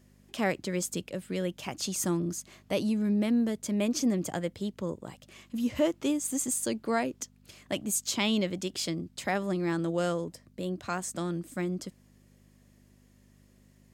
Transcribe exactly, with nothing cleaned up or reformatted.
characteristic of really catchy songs that you remember to mention them to other people. Like, have you heard this? This is so great. Like this chain of addiction travelling around the world, being passed on friend to